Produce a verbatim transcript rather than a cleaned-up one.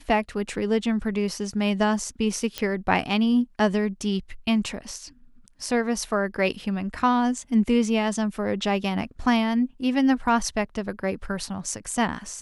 effect which religion produces may thus be secured by any other deep interest. Service for a great human cause, enthusiasm for a gigantic plan, even the prospect of a great personal success.